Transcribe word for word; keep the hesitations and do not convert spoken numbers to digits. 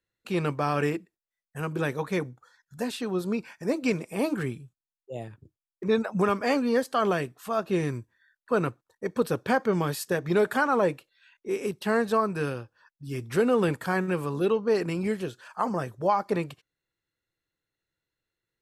thinking about it, and I'll be like, okay, if that shit was me, and then getting angry. Yeah. And then when I'm angry, I start like fucking putting a, it puts a pep in my step. You know, it kind of like, it, it turns on the, the adrenaline kind of a little bit. And then you're just, I'm like walking and